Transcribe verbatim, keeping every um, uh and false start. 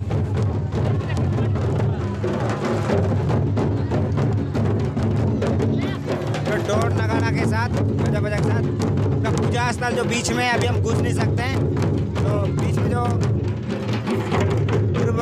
ढोल नगाड़ा के साथ बजा बजा के साथ का पूजा स्थल जो बीच में अभी हम घुस नहीं सकते हैं, तो बीच में जो